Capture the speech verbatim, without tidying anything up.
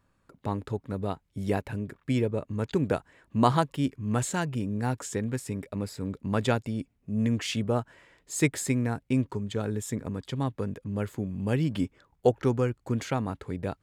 ꯄꯥꯡꯊꯣꯛꯅꯕ ꯌꯥꯊꯪ ꯄꯤꯔꯕ ꯃꯇꯨꯡꯗ ꯃꯍꯥꯛꯀꯤ ꯃꯁꯥꯒꯤ ꯉꯥꯛꯁꯦꯟꯕꯁꯤꯡ ꯑꯃꯁꯨꯡ ꯃꯖꯥꯇꯤ ꯅꯨꯡꯁꯤꯕ ꯁꯤꯈꯁꯤꯡꯅ ꯏꯪ ꯀꯨꯝꯖꯥ ꯂꯤꯁꯤꯡ ꯑꯃ ꯆꯃꯥꯄꯟ ꯃꯔꯐꯨ ꯃꯔꯤꯒꯤ ꯑꯣꯛꯇꯣꯕꯔ ꯀꯨꯟꯊ꯭ꯔꯥ ꯃꯥꯊꯣꯏꯗ